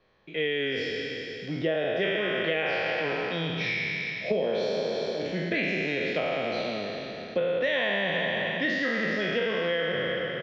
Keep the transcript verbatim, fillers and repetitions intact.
is we get a different gas for each horse, which we basically have stuck for this year. But then, this year we did something different where